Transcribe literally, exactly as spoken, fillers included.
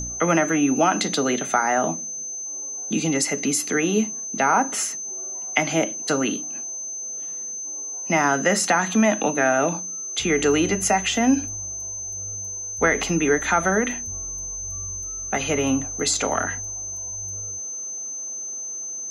or whenever you want to delete a file, you can just hit these three dots and hit delete. Now this document will go to your deleted section where it can be recovered by hitting restore.